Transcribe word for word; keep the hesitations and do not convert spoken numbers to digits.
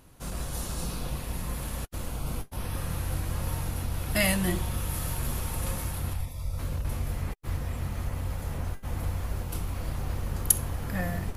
É, né? É.